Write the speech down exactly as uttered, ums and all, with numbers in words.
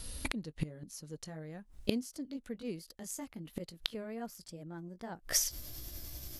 The second appearance of the terrier instantly produced a second fit of curiosity among the ducks.